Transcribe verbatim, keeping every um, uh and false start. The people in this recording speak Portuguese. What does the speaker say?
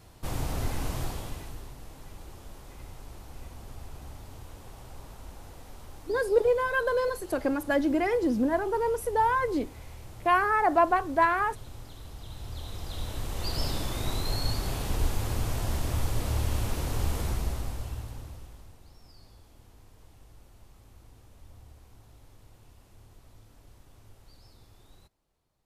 As meninas eram da mesma cidade, só que é uma cidade grande, os meninos eram da mesma cidade. Cara, babadaço.